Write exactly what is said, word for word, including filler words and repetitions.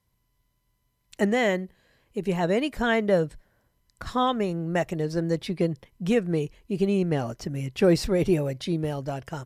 And then, if you have any kind of calming mechanism that you can give me, you can email it to me at joyce radio at gmail dot com.